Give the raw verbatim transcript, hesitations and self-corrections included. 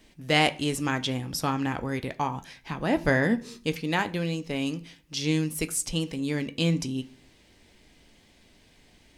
that is my jam. So I'm not worried at all. However, if you're not doing anything June sixteenth and you're in Indy,